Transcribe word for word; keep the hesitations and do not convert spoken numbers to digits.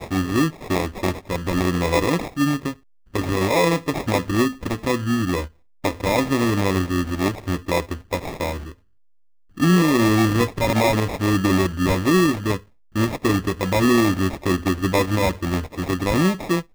Ты часто страдали на родственника, пожелала посмотреть крокодила, показывая малоизвестный пятый в подсказе. И из-за карманов выдали для выезда не столько по болезни, сколько из любознательности за границу,